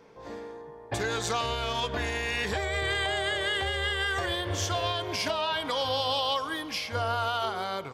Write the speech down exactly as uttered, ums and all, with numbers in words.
'Tis I'll be here in sunshine or in shadow.